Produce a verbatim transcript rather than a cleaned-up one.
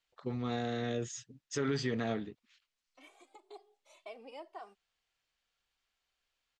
poco más solucionable. El mío también.